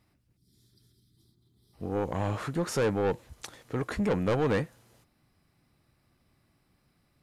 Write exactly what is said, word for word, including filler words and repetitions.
뭐, 아, 흑역사에 뭐 별로 큰 게 없나 보네.